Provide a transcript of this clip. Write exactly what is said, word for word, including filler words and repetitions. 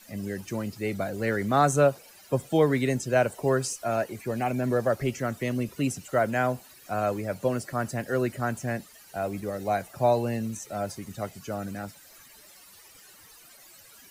and we are joined today by Larry Mazza. Before we get into that, of course, uh, if you are not a member of our Patreon family, please subscribe now. Uh, we have bonus content, early content. Uh, we do our live call-ins, uh, so you can talk to John and ask.